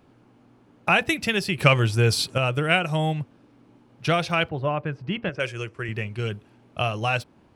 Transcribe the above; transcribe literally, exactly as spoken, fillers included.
I think Tennessee covers this. Uh, they're at home. Josh Heupel's offense, defense actually looked pretty dang good uh, last